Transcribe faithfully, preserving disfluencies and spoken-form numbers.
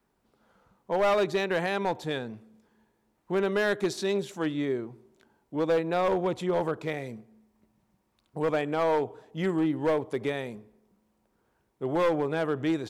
Oh, Alexander Hamilton, when America sings for you, will they know what you overcame? Will they know you rewrote the game? The world will never be the